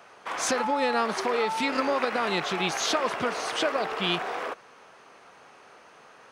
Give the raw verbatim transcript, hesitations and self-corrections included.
Serwuje nam swoje firmowe danie, czyli strzał z przewrotki.